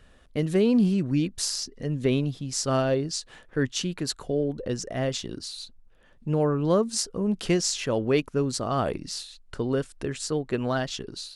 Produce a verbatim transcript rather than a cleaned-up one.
In vain he weeps, in vain he sighs, her cheek is cold as ashes, nor love's own kiss shall wake those eyes to lift their silken lashes.